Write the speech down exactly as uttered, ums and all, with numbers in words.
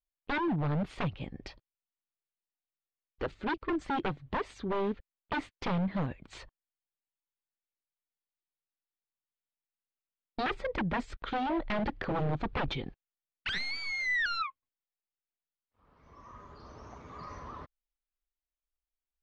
in one second. The frequency of this wave is ten hertz. Listen to this scream and the cooing of a pigeon.